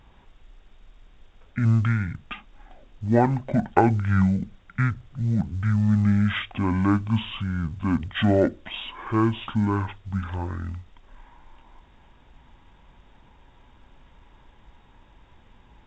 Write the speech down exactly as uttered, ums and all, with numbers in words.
Indeed, one could argue it would diminish the legacy that Jobs has left behind.